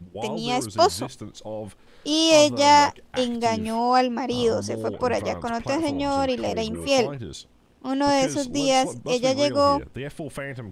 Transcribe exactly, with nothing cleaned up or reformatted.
tenía esposo y ella engañó al marido, se fue por allá con otro señor y le era infiel. Uno de esos días ella llegó